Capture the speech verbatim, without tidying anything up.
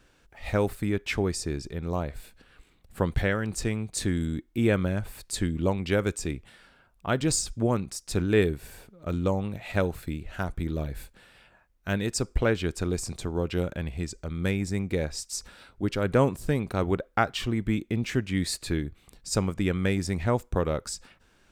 healthier choices in life, from parenting to E M F to longevity. I just want to live a long, healthy, happy life. And it's a pleasure to listen to Roger and his amazing guests, which I don't think I would actually be introduced to some of the amazing health products